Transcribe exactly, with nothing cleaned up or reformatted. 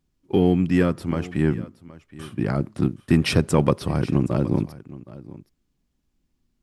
um dir zum Beispiel ja, d- den Chat sauber zu halten und all sonst.